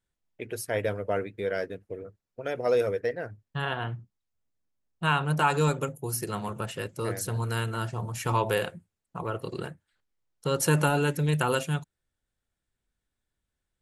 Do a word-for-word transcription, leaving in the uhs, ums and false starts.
একটু সাইডে আমরা বারবিকিউ এর আয়োজন করলাম, মনে হয় ভালোই হবে, তাই না? হ্যাঁ, হ্যাঁ, আমরা তো আগেও একবার করছিলাম ওর বাসায়, তো হ্যাঁ, হচ্ছে হ্যাঁ। মনে হয় না সমস্যা হবে আবার করলে। তো হচ্ছে তাহলে তুমি তাহলে